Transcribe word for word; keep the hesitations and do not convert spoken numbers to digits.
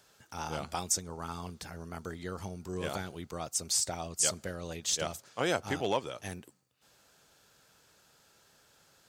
uh, yeah. bouncing around. I remember your homebrew yeah. event. We brought some stouts, yeah. some barrel-aged yeah. stuff. Oh, yeah. People uh, love that. And